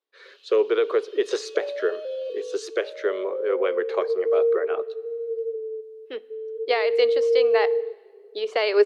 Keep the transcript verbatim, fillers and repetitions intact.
So, but of course, it's a spectrum. It's a spectrum when we're talking about burnout. Hmm. Yeah, it's interesting that you say it was